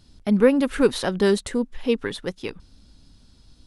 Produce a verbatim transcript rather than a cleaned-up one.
and bring the proofs of those two papers with you.